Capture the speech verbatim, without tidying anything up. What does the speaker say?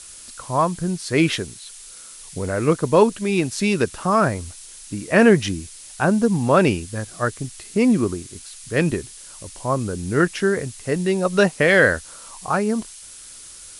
Compensations. When I look about me and see the time, the energy, and the money that are continually expended upon the nurture and tending of the hair, I am